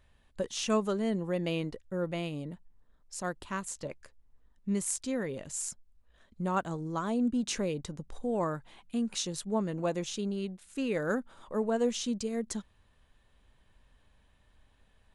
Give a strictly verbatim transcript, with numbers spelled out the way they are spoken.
But Chauvelin remained urbane, sarcastic, mysterious. Not a line betrayed to the poor, anxious woman whether she need fear or whether she dared to